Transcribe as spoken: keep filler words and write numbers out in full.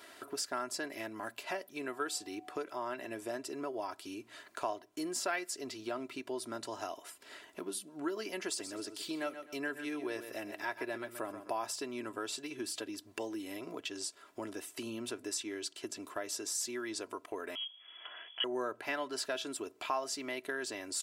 Wisconsin and Marquette University put on an event in Milwaukee called Insights into Young People's Mental Health. It was really interesting. There was a keynote interview with an academic from Boston University who studies bullying, which is one of the themes of this year's Kids in Crisis series of reporting. There were panel discussions with policymakers and